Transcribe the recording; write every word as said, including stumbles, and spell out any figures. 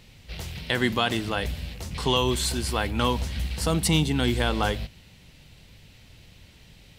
Everybody's like close. It's like no, some teams, you know, you have like